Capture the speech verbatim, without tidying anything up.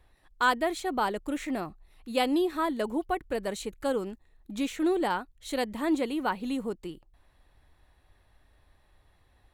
आदर्श बालकृष्ण यांनी हा लघुपट प्रदर्शित करून जिष्णूला श्रद्धांजली वाहिली होती.